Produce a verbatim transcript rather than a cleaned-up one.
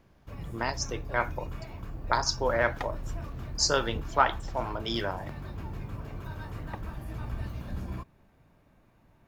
Domestic Airport, Basco Airport, serving flights from Manila.